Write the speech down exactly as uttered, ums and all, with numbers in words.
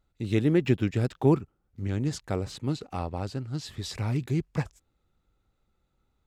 ییٚلہ مےٚ جدوجہد کوٚر، میٲنس کلس منٛز آوازن ہنٛز پھسراریہ گٔیہ پرٛتھ۔